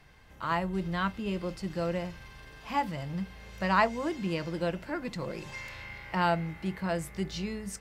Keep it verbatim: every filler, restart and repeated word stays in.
I would not be able to go to heaven, but I would be able to go to purgatory, um, because the Jews